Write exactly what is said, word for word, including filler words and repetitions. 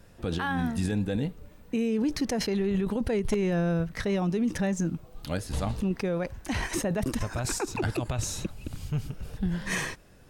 Pas déjà ah. une dizaine d'années ? Et oui, tout à fait. Le, le groupe a été euh, créé en deux mille treize. Ouais, c'est ça. Donc, euh, ouais, ça date. Ça passe, le temps passe.